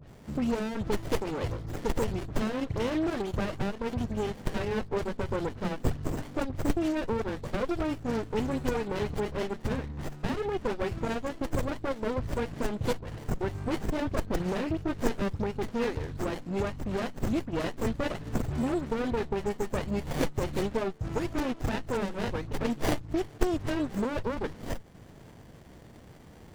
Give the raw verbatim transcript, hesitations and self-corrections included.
We are just getting ready to save you time and money by automating the entire order fulfillment process. From taking your orders all the way through inventory management and return. Automate the right driver to select the lowest price time shipment, with discounts up to ninety percent off major carriers like U S P S, U P S, and FedEx. No wonder businesses that use ShipStation grow three times faster on average and ship fifteen times more orders.